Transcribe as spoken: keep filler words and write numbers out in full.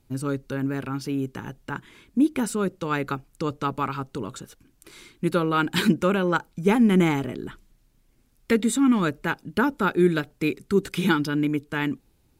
soittojen verran siitä, että mikä soittoaika tuottaa parhaat tulokset. Nyt ollaan todella jännän äärellä. Täytyy sanoa, että data yllätti tutkijansa, nimittäin